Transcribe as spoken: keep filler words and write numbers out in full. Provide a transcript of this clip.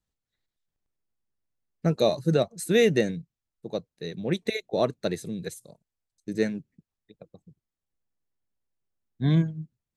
なんか普段、スウェーデンとかって森って結構あったりするんですか？自然って方。うん。